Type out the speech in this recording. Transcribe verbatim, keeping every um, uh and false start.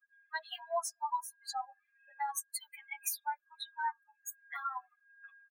When he was in the hospital, the nurse took an X-ray photograph of his arm.